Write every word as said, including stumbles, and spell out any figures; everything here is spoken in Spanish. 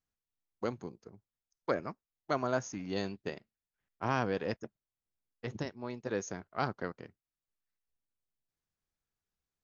Buen punto. Bueno, vamos a la siguiente. Ah, a ver, este, este es muy interesante. Ah, ok, ok.